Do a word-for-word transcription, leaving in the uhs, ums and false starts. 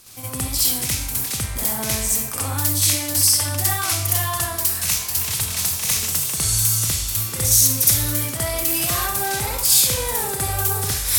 Вечер, давай закончим все до утра. Listen to me, baby, I will let you know.